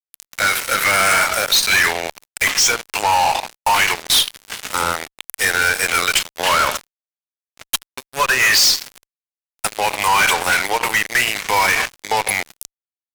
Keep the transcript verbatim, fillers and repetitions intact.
of, of uh, steel exemplar idols um, in a in a little while. What is a modern idol then? What do we mean by modern